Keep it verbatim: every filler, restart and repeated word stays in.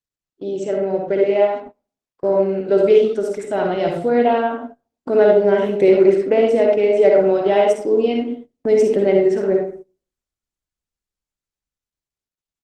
y se armó pelea con los viejitos que estaban allá afuera, con alguna gente de jurisprudencia que decía como ya estudien, no inciten el desorden.